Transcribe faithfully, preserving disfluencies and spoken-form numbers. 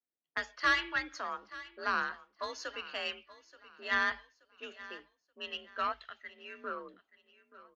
As time went on, La also became Ya Yuti, meaning God of the new moon.